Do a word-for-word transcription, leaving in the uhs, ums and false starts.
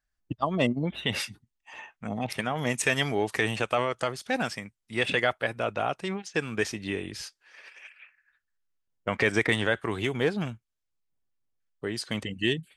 Finalmente, não, finalmente se animou, porque a gente já tava, tava esperando, assim, ia chegar perto da data e você não decidia isso. Então quer dizer que a gente vai pro Rio mesmo? Foi isso que eu entendi?